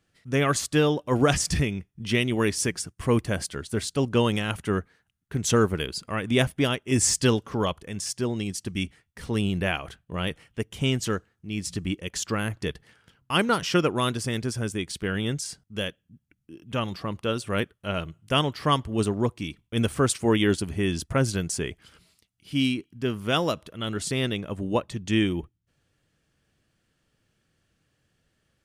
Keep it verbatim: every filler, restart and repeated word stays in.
they are still arresting January sixth protesters. They're still going after conservatives. All right, the F B I is still corrupt and still needs to be cleaned out. Right, the cancer needs to be extracted. I'm not sure that Ron DeSantis has the experience that Donald Trump does. Right, um, Donald Trump was a rookie in the first four years of his presidency. He developed an understanding of what to do